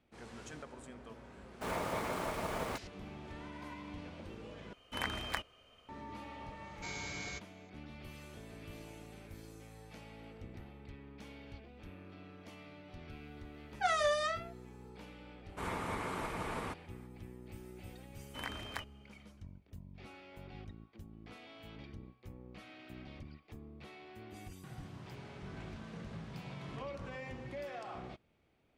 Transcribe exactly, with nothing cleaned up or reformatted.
Casi un ochenta por ciento.